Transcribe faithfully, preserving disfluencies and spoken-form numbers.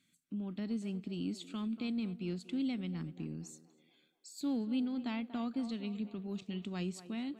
motor is increased from ten amperes to eleven amperes. So we know that torque is directly proportional to I square.